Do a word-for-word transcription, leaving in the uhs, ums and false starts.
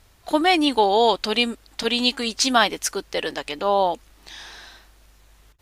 米に合、鶏、鶏肉いちまいで作ってるんだけど、